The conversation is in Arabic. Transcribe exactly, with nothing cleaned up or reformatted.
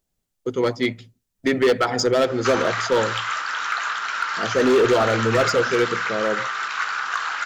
اوتوماتيكي. دي بيبقى حاسبها لك نظام اقساط عشان يقضوا على الممارسه وشيله الكهرباء.